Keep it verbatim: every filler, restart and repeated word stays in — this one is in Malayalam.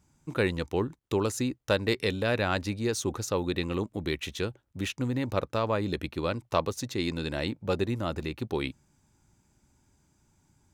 കഴിഞ്ഞപ്പോൾ, തുളസി തന്റെ എല്ലാ രാജകീയ സുഖസൗകര്യങ്ങളും ഉപേക്ഷിച്ച് വിഷ്ണുവിനെ ഭർത്താവായി ലഭിക്കുവാൻ തപസ്സ് ചെയ്യുന്നതിനായി ബദരിനാഥിലേക്ക് പോയി.